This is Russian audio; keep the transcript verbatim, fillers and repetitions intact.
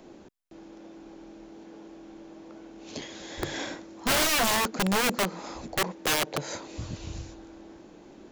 а а книга курпатов